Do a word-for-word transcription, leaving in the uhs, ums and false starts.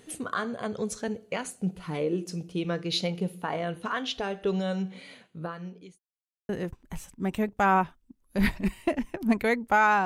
an an unseren ersten Teil zum Thema Geschenke feiern, Veranstaltungen. Wann ist... Altså, man kan jo ikke bare... man kan jo ikke bare